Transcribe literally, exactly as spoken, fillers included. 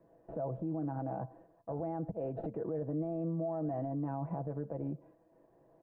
So he went on a, a rampage to get rid of the name Mormon and now have everybody